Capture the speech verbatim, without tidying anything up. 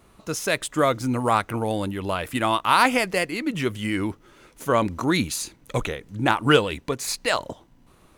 The sex, drugs, and the rock and roll in your life. You know, I had that image of you from Grease. Okay, not really, but still.